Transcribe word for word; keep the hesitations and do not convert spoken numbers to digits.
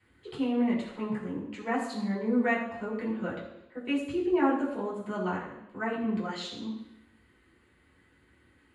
She came in a twinkling, dressed in her new red cloak and hood, her face peeping out of the folds of the latter, bright and blushing.